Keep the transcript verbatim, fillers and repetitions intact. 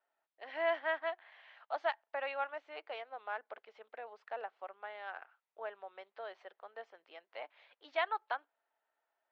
O sea, pero igual me sigue cayendo mal porque siempre busca la forma o el momento de ser condescendiente y ya no tan